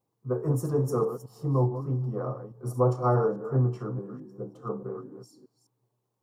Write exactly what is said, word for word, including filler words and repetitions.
The incidence of hemiplegia is much higher in premature babies than term babies.